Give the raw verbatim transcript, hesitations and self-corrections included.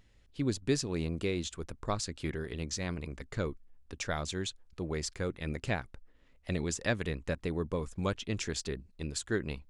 He was busily engaged with the prosecutor in examining the coat, the trousers, the waistcoat, and the cap, and it was evident that they were both much interested in the scrutiny.